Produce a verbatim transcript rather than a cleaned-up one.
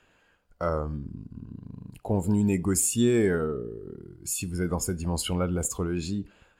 euh, convenu, négocié, euh, si vous êtes dans cette dimension-là de l'astrologie,